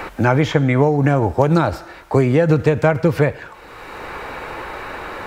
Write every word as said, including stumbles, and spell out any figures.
na višem nivou nego kod nas, koji jedu te tartufe